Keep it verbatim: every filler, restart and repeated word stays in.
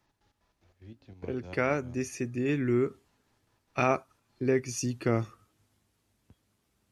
Pelka décédé le à Łęczyca.